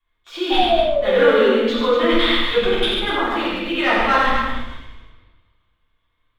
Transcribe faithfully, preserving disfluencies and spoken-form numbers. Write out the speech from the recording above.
நடுவில் நின்று கொண்டு எப்படி கிட்ட வாசி எழுதிக்கிறாப்பா.